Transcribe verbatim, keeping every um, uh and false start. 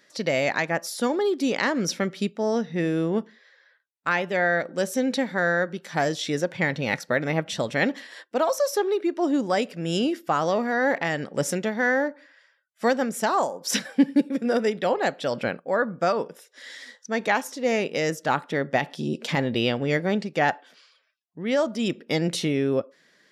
Today, I got so many D Ms from people who either listen to her because she is a parenting expert and they have children, but also so many people who, like me, follow her and listen to her for themselves, even though they don't have children, or both. So my guest today is Doctor Becky Kennedy, and we are going to get real deep into